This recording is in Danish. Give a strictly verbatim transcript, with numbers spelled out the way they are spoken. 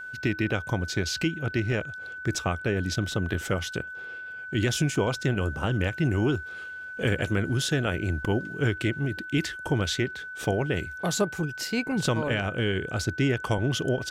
Det er det, der kommer til at ske, og det her betragter jeg ligesom som det første. Jeg synes jo også, det er noget meget mærkeligt noget, at man udsender en bog øh, gennem et, et kommercielt forlag. Og så Politikken. Som er, øh, altså det er kongens ord